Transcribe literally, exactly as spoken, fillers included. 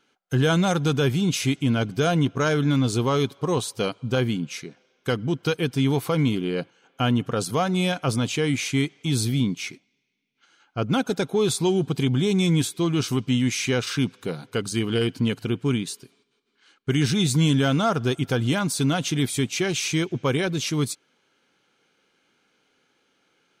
Леонардо да Винчи иногда неправильно называют просто да Винчи, как будто это его фамилия, а не прозвание, означающее «из Винчи». Однако такое словоупотребление не столь уж вопиющая ошибка, как заявляют некоторые пуристы. При жизни Леонардо итальянцы начали все чаще упорядочивать